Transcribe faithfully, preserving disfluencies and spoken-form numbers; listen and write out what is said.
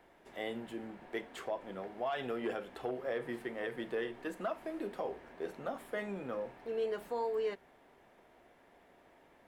engine, big truck, you know, why, you know, you have to tow everything every day? There's nothing to tow. There's nothing, you know. You mean the four-wheel?